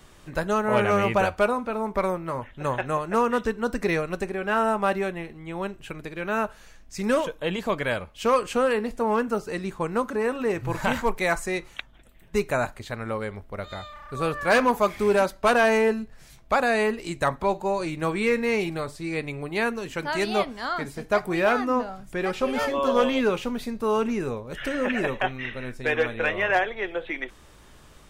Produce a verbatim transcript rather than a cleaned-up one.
No, no, no, no, no, para, perdón, perdón, perdón, no, no, no, no, no te, no te creo, no te creo nada, Mario, ni, ni buen, yo no te creo nada. Si no, yo elijo creer. Yo, yo en estos momentos elijo no creerle, ¿por qué? Porque hace décadas que ya no lo vemos por acá. Nosotros traemos facturas para él, para él, y tampoco, y no viene, y nos sigue ninguneando, y yo está entiendo bien, ¿no? que se, se está, está cuidando, cuidando se pero está yo cuidando. me siento dolido, yo me siento dolido, estoy dolido con, con el señor Pero Mario. Extrañar a alguien no significa